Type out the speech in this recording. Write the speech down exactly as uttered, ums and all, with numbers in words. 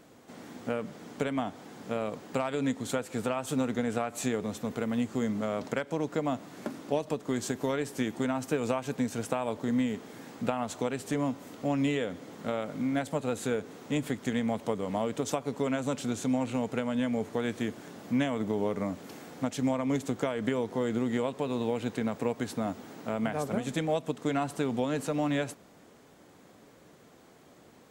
Prema pravilniku Svetske zdravstvene organizacije, odnosno prema njihovim preporukama, otpad koji se koristi, koji nastaje od zaštitnih sredstava koji mi danas koristimo, on nije, ne smatra se infektivnim otpadom, ali to svakako ne znači da se možemo prema njemu ophoditi neodgovorno. Znači, moramo isto kao i bilo koji drugi otpad odložiti na propisna mesta. Međutim, otpad koji nastaje u bolnicama, on jeste